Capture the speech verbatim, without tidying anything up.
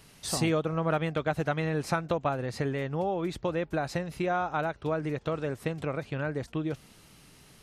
Sí, otro nombramiento que hace también el Santo Padre es el de nuevo obispo de Plasencia al actual director del Centro Regional de Estudios